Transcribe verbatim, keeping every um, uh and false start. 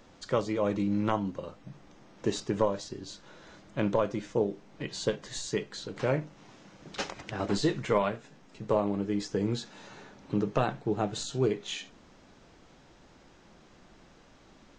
SCSI I D number this device is, and by default it's set to six. Okay. Now the zip drive, if you buy one of these things, on the back will have a switch